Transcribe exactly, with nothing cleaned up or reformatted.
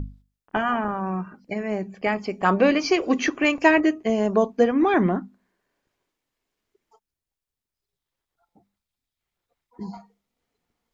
Aa, evet gerçekten. Böyle şey uçuk renklerde e, botların var mı?